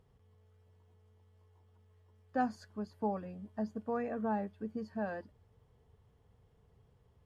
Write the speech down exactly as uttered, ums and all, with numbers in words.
Dusk was falling as the boy arrived with his herd.